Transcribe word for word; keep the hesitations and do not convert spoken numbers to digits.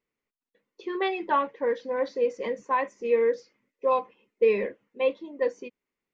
Too many doctors, nurses, and sightseers drove there, making the city